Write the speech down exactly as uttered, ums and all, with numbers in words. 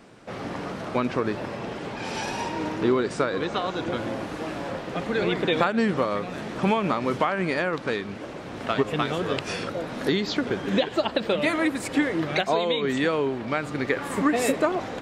One trolley. Are you all excited? Where's that other trolley? I put it, you put it Danu, bro. Come on, man. We're buying an aeroplane. With, can you hold it? Are you stripping? That's what I thought. Get ready for security, man. That's what oh, he means. Yo, man's gonna get frisked up.